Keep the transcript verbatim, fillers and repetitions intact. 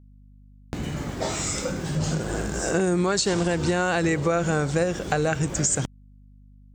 Euh, moi, j'aimerais bien aller boire un verre à l'Aretusa.